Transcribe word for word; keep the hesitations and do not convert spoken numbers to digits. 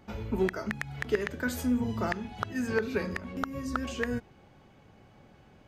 Вулкан. Окей, это, кажется, не вулкан. Извержение. Извержение.